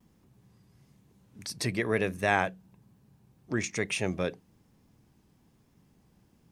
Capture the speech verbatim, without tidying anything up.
to get rid of that restriction, but